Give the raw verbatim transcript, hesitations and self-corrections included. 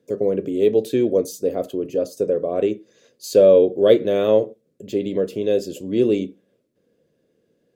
they're going to be able to once they have to adjust to their body. So right now, J D Martinez is really